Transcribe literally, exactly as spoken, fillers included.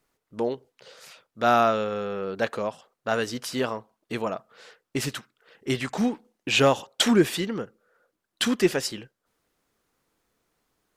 Bon, bah euh, d'accord, bah vas-y, tire, hein. Et voilà. Et c'est tout. Et du coup, genre, tout le film, tout est facile.